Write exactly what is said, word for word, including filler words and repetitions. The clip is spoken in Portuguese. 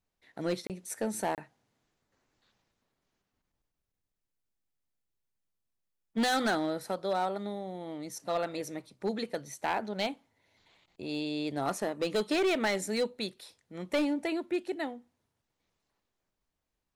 A noite tem que descansar. Não, não, eu só dou aula no em escola mesmo aqui, pública do estado, né? E, nossa, bem que eu queria, mas e o pique? Não tem, não tem o pique, não.